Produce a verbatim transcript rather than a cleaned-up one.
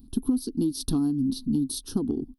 To cross it needs time and needs trouble.